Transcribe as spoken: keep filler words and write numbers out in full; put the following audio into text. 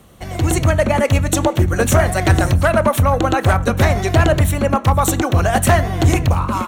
Music when I gotta give it to my people and friends. I got the incredible flow when I grab the pen. You gotta be feeling my power so you wanna attend. Yeah.